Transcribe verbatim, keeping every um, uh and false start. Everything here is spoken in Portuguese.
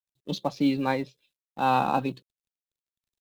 uns passeios mais uh, aventureiros.